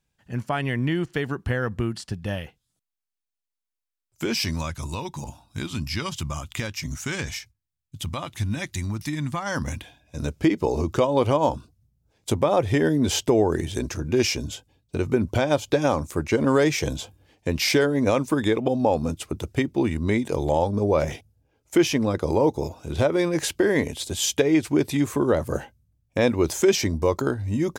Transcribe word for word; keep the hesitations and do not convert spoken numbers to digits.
and find your new favorite pair of boots today. Fishing like a local isn't just about catching fish. It's about connecting with the environment and the people who call it home. It's about hearing the stories and traditions that have been passed down for generations and sharing unforgettable moments with the people you meet along the way. Fishing like a local is having an experience that stays with you forever. And with Fishing Booker, you